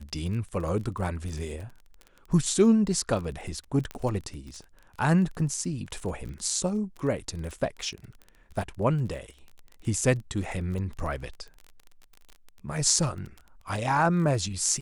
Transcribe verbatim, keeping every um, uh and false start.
Din followed the Grand Vizier, who soon discovered his good qualities, and conceived for him so great an affection, that one day he said to him in private, "My son, I am, as you see,